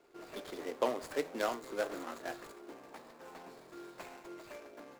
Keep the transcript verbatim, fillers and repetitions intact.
et qu'il répond aux strictes normes gouvernementales.